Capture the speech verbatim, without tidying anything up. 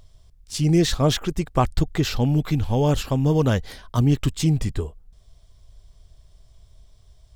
চীনে সাংস্কৃতিক পার্থক্যের সম্মুখীন হওয়ার সম্ভাবনায় আমি একটু চিন্তিত।